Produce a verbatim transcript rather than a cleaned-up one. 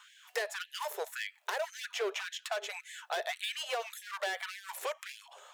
That's an awful thing. I don't want Joe Judge touching uh, any young quarterback in all of football.